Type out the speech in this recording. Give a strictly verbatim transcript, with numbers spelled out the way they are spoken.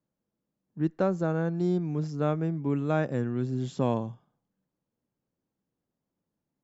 Rita Zahara Murali Pillai and Runme Shaw